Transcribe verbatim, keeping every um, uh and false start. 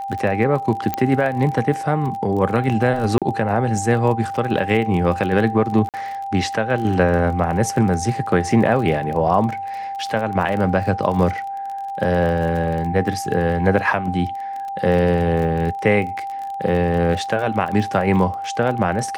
بتعجبك وبتبتدي بقى ان انت تفهم هو الراجل ده ذوقه كان عامل ازاي وهو بيختار الاغاني. هو خلي بالك برضو بيشتغل آه، مع ناس في المزيكا كويسين قوي. يعني هو عمرو اشتغل مع ايمن بهجت قمر، آه نادر س- آه نادر حمدي، آه تاج، آه اشتغل مع امير طعيمة، اشتغل مع ناس